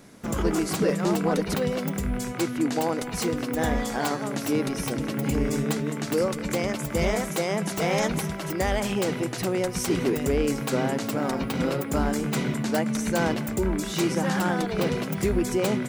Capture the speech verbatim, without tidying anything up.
When we split on what a twin. If you want it tonight, I'll give you something here. We'll dance, dance, dance, dance. Tonight I hear Victoria's Secret rays fly from her body like the sun. Ooh, she's a honey, but do we dare?